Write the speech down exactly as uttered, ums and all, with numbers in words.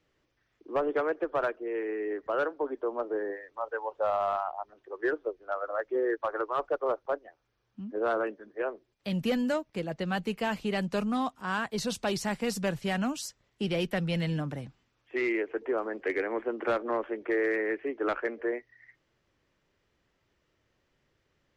Básicamente para que para dar un poquito más de más de voz a, a nuestro Bierzo, que la verdad que para que lo conozca toda España. ¿Mm? Esa es la intención. Entiendo que la temática gira en torno a esos paisajes bercianos y de ahí también el nombre. Sí, efectivamente. Queremos centrarnos en que sí, que la gente